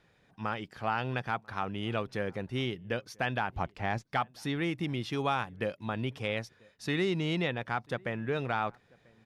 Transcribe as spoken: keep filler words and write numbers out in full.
มาอีกครั้งนะครับคราวนี้เราเจอกันที่ The Standard Podcast กับซีรีส์ที่มีชื่อว่า The Money Case ซีรีส์นี้เนี่ยนะครับจะเป็นเรื่องราว